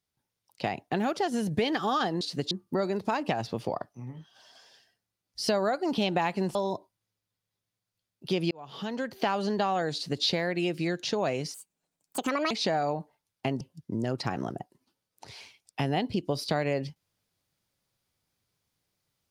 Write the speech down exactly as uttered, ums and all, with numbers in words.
Okay. And Hotez has been on the Rogan's podcast before. Mm-hmm. So Rogan came back and will give you one hundred thousand dollars to the charity of your choice to come on my show and no time limit. And then people started